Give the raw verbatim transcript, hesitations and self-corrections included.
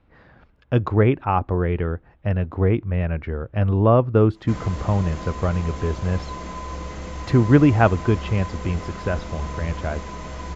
a great operator and a great manager, and love those two components of running a business to really have a good chance of being successful in franchise.